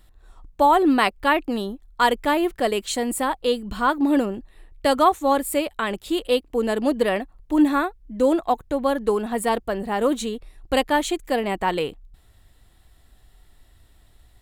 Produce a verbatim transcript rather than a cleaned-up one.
Paul McCartney archive कलेक्शनचा एक भाग म्हणून टग ऑफ वॉरचे आणखी एक पुनर्मुद्रण पुन्हा दोन ऑक्टोबर दोन हजार पंधरा रोजी प्रकाशित करण्यात आले.